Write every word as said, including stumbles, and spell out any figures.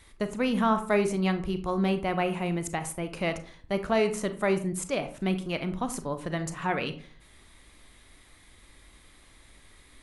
The three half-frozen young people made their way home as best they could. Their clothes had frozen stiff, making it impossible for them to hurry.